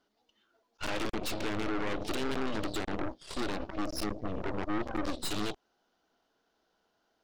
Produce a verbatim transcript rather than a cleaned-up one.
Hari mu kiganiro bagiranye n'umuryango upfira Bwiza Inkunga mu bihugu bikennye